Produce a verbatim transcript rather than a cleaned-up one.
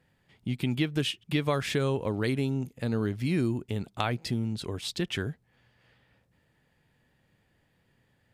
You can give the sh- give our show a rating and a review in iTunes or Stitcher.